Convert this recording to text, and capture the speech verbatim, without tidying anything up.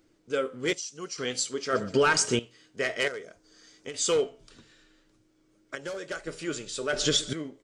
the rich nutrients which are blasting that area. And so I know it got confusing, so let's just do